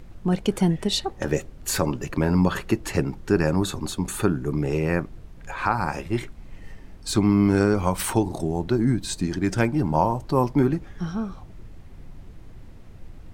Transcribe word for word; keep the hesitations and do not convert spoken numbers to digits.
Marketentershop? Jeg vet sannelig ikke, men marketenter, det er noe sånt som følger med hærer, som uh, har forrådet utstyret de trenger, mat og alt mulig. Aha.